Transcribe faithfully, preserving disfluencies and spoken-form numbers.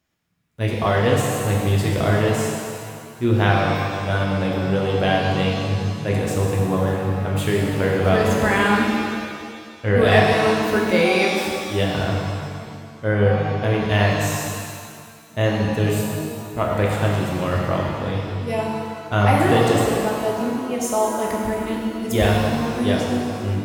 like artists, like music artists who have done like a really bad thing, like assaulting women. I'm sure you've heard about Chris Brown, or who everyone forgave. Yeah, or I mean X, and there's pro- like hundreds more probably. Yeah, um, I heard they just about that. Didn't he assault like a pregnant? Yeah, yeah.